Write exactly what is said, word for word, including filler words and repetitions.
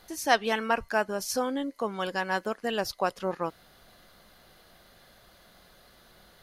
Antes habían marcado a Sonnen como el ganador de las cuatro rondas.